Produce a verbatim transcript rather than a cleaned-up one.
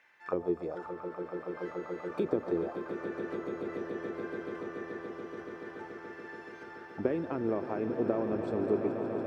Via. Bane Unlochain udało nam się zdobyć